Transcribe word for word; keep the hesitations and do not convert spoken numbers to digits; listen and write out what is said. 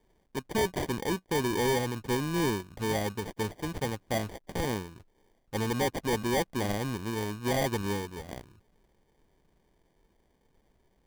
Report from eight thirty a m until noon to ride this distance on a fast train, and on a much more direct line than the old wagon road ran.